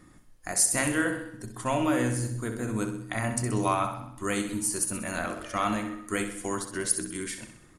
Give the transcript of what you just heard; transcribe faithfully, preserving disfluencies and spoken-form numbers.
As standard, the Chroma is equipped with anti-lock braking system and electronic brake force distribution.